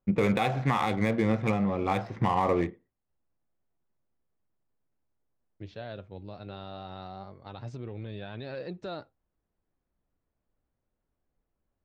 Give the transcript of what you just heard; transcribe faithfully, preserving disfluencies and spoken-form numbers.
انت انت عايز تسمع اجنبي مثلا ولا عايز تسمع عربي؟ مش عارف والله، انا على حسب الاغنيه يعني. انت